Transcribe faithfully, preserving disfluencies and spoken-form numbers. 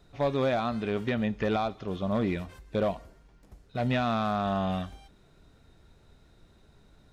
La foto è Andre, ovviamente l'altro sono io, però la mia